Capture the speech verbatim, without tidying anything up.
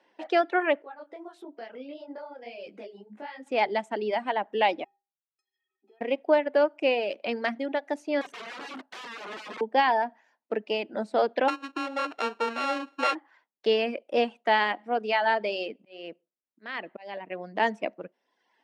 Es que otro recuerdo tengo súper lindo de, de la infancia, las salidas a la playa. Yo recuerdo que en más de una ocasión jugada, porque nosotros vivimos en una isla que está rodeada de, de mar, valga la redundancia,